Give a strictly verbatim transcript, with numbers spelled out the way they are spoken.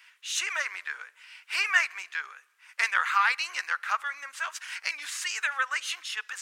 She made me do it. He made me do it. And they're hiding and they're covering themselves. And you see their relationship is